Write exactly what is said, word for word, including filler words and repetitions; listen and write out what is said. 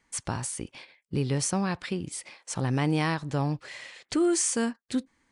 se passer, les leçons apprises sur la manière dont tout ça, tout,